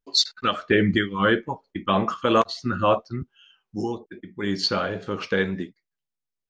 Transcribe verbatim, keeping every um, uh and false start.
Nachdem die Räuber die Bank verlassen hatten, wurde die Polizei verständigt.